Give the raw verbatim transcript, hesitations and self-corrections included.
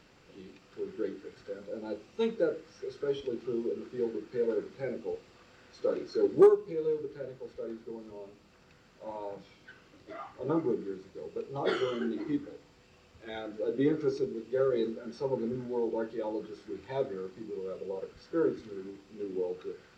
to a great extent. And I think that's especially true in the field of paleobotanical studies. There were paleobotanical studies going on uh, a number of years ago, but not very many people. And I'd be interested with Gary and, and some of the New World archaeologists we have here, people who have a lot of experience in the New World, to